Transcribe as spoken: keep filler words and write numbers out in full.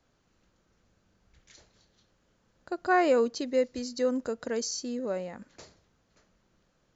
какая у тебя пизденка красивая